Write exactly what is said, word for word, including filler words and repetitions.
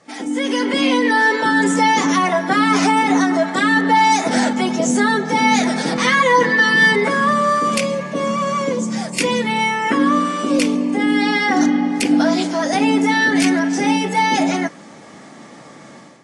Sick of being the monster out of my head, under my bed, thinking something out of my nightmares. See me right there. But if I lay down and I play dead and I